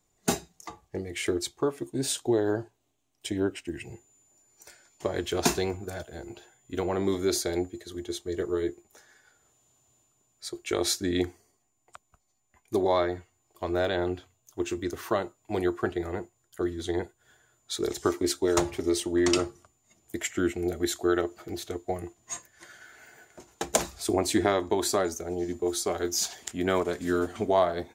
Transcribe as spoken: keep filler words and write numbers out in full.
and make sure it's perfectly square to your extrusion by adjusting that end. You don't want to move this end because we just made it right. So adjust the, the Y on that end, which would be the front when you're printing on it or using it, so that it's perfectly square to this rear extrusion that we squared up in step one. So once you have both sides done, you do both sides, you know that your Y